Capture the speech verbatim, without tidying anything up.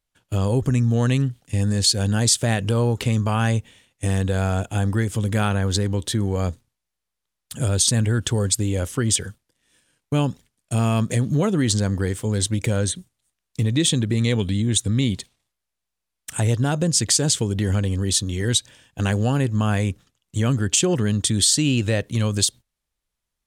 uh, opening morning, and this uh, nice fat doe came by, and uh, I'm grateful to God I was able to uh, uh, send her towards the uh, freezer. Well, um, and one of the reasons I'm grateful is because in addition to being able to use the meat, I had not been successful at deer hunting in recent years, and I wanted my younger children to see that, you know, this